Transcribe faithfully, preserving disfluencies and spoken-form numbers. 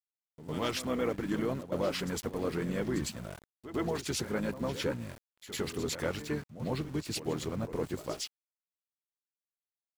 Ваш номер определен, ваше местоположение выяснено. Вы можете сохранять молчание. Все, что вы скажете, может быть использовано против вас.